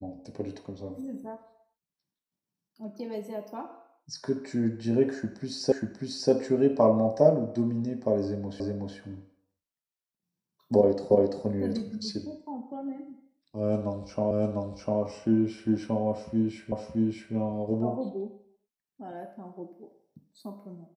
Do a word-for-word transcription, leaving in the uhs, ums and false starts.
Non, t'es pas du tout comme ça. C'est ça. Ok, vas-y, à toi. Est-ce que tu dirais que je suis plus, sa- je suis plus saturé par le mental ou dominé par les émotions? Les émotions. Bon, elle est trop, elle est trop nulle, T'as elle est des trop facile. émotions, toi, en toi-même? Ouais, non, je suis, en- ouais, non, je suis, en- je suis, je suis, je suis, en- je suis, je suis, je suis, je suis un Un robot. robot. Voilà, t'es un robot, tout simplement.